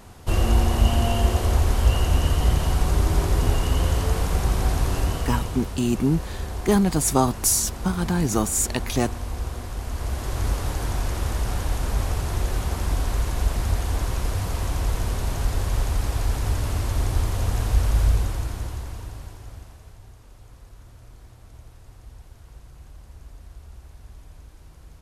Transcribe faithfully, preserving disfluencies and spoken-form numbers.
Garten Eden gerne das Wort Paradeisos erklärt.